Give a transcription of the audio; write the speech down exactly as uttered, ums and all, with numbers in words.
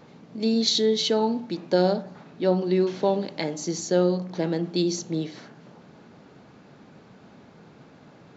Lee Shih Shiong Peter, Yong Lew Foong and Cecil Clementi Smith.